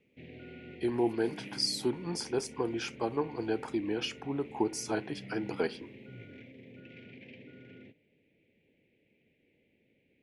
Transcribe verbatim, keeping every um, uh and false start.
Im Moment des Zündens lässt man die Spannung an der Primärspule kurzzeitig einbrechen.